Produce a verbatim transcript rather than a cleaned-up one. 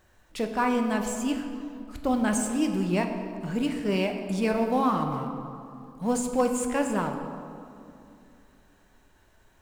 чекає на всіх, хто наслідує гріхи Єровоама. Господь сказав: